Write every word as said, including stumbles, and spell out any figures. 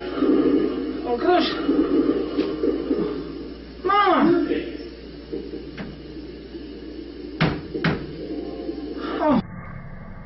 Oh, gosh. Mama! Oh.